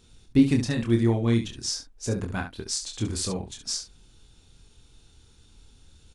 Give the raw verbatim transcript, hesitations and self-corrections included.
"Be content with your wages," said the Baptist to the soldiers.